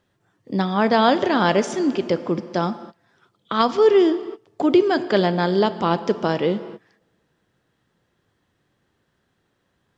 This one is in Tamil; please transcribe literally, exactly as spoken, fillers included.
நாடாளுற அரசன்கிட்ட கொடுத்தா அவரு குடிமக்களை நல்லா பார்த்துப்பாரு.